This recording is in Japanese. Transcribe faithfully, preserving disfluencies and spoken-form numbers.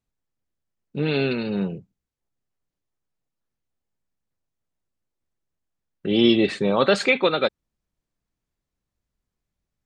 うん。いいですね。私結構なんか